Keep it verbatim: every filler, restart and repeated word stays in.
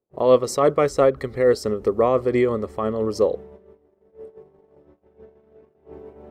I'll have a side-by-side comparison of the raw video and the final result.